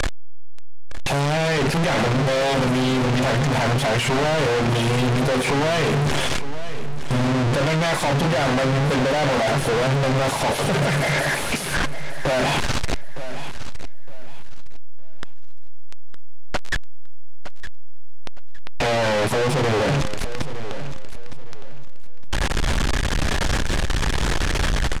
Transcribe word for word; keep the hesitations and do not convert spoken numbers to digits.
ใช่ทุกอย่างมันเออมันมีมันมีทางทางสายช่วยเออมีมีตัวช่วยแต่ไม่แม่ของทุกอย่างมันเป็นไปได้หมดแล้วถือว่ามันมาของแต่เออโซ่โซ่เลย